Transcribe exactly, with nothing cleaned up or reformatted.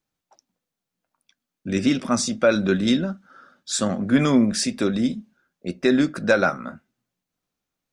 Les villes principales de l'île sont Gunung Sitoli et Teluk Dalam.